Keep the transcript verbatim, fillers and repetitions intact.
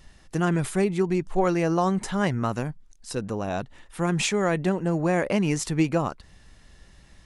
"Then I'm afraid you'll be poorly a long time, mother," said the lad, "for I'm sure I don't know where any is to be got."